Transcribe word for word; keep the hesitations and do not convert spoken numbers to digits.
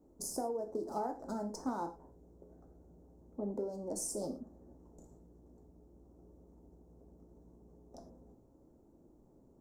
sew with the arc on top when doing this seam.